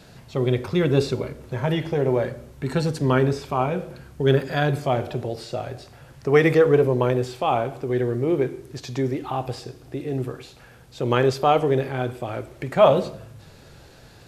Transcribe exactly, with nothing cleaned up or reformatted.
So we're going to clear this away. Now how do you clear it away? Because it's minus five, we're going to add five to both sides. The way to get rid of a minus five, the way to remove it, is to do the opposite, the inverse. So minus five, we're going to add five because